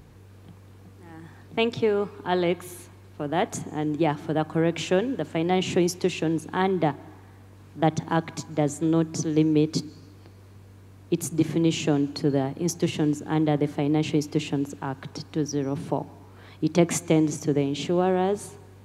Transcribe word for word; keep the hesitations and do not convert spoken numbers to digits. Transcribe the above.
Thank you, Alex, for that. And yeah, for the correction, the financial institutions under that act does not limit its definition to the institutions under the Financial Institutions Act two thousand four. It extends to the insurers,